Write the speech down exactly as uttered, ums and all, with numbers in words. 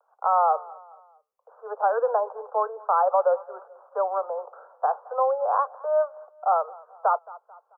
Um, she retired in nineteen forty-five, although she would still remain professionally active. Um, she stopped